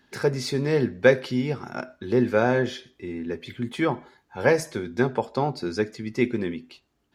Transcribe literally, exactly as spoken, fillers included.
Traditionnel Bakir, l'élevage et l'apiculture restent d'importantes activités économiques.